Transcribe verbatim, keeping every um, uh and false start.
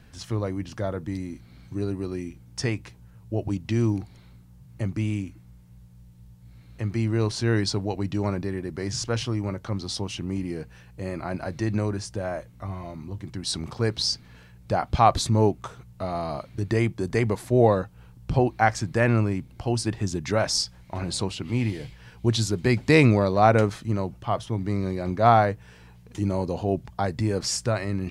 I just feel like we just got to be really, really take what we do and be and be real serious of what we do on a day-to-day basis, especially when it comes to social media. And I, I did notice that um, looking through some clips that Pop Smoke uh, the day the day before po accidentally posted his address on his social media, which is a big thing where a lot of, you know, Pop Smoke being a young guy, you know, the whole idea of stunting and